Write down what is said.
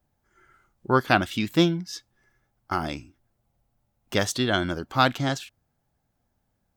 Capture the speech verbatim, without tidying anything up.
Work on a few things. I guested on another podcast.